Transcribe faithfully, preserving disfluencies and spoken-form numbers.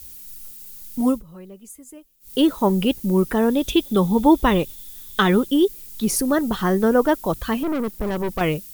মোৰ ভয় লাগিছে যে এই সংগীত মোৰ কাৰণে ঠিক নহ'বও পাৰে আৰু ই কিছুমান ভাল নলগা কথাহে মনত পেলাব পাৰে।